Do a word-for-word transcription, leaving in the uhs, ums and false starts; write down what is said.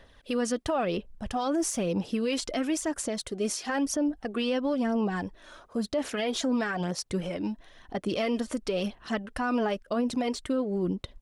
He was a Tory, but all the same he wished every success to this handsome, agreeable young man, whose deferential manners to him, at the end of the day, had come like ointment to a wound.